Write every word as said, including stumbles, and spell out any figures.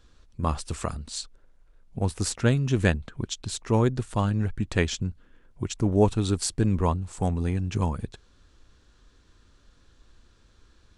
Master Frantz, was the strange event which destroyed the fine reputation which the waters of Spinbronn formerly enjoyed.